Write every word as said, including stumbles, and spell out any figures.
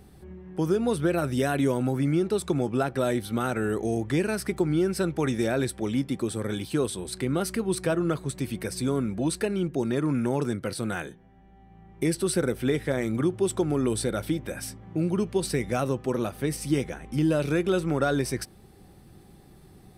Podemos ver a diario a movimientos como Black Lives Matter o guerras que comienzan por ideales políticos o religiosos que más que buscar una justificación buscan imponer un orden personal. Esto se refleja en grupos como los Serafitas, un grupo cegado por la fe ciega y las reglas morales externas.